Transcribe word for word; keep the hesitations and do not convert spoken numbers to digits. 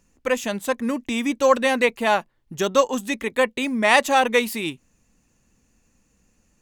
ਪ੍ਰਸ਼ੰਸਕ ਨੂੰ ਟੀਵੀ ਤੋੜਦਿਆਂ ਦੇਖਿਆ ਜਦੋਂ ਉਸ ਦੀ ਕ੍ਰਿਕਟ ਟੀਮ ਮੈਚ ਹਾਰ ਗਈ ਸੀ।